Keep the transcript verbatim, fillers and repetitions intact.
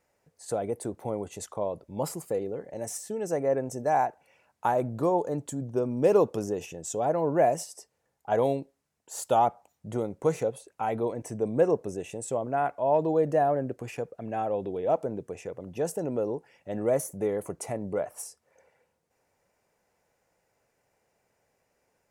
So I get to a point which is called muscle failure. And as soon as I get into that, I go into the middle position. So I don't rest. I don't stop doing push-ups. I go into the middle position. So I'm not all the way down in the push-up. I'm not all the way up in the push-up. I'm just in the middle and rest there for ten breaths.